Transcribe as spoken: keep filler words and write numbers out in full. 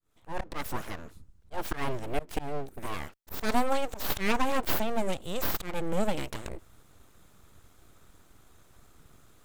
or Bethlehem, you'll find the new king there. Suddenly, the star they had seen in the east started moving again.